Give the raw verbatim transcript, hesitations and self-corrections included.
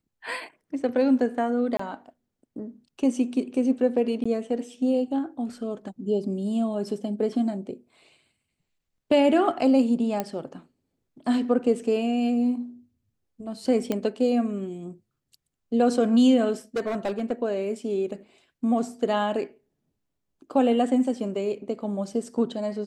Esta pregunta está dura. Que si, que, que si preferiría ser ciega o sorda. Dios mío, eso está impresionante. Pero elegiría sorda. Ay, porque es que, no sé, siento que mm, los sonidos, de pronto alguien te puede decir, mostrar cuál es la sensación de, de cómo se escuchan esos